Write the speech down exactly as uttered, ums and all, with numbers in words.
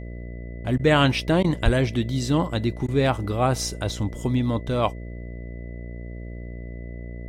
Albert Einstein, à l'âge de dix ans, a découvert grâce à son premier mentor